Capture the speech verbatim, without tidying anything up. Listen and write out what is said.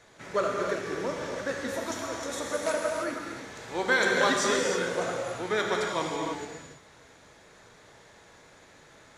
Voilà, de quelques mois, eh bien, il faut que je se prépare avec lui. Robert Poitiers, Robert Poitiers.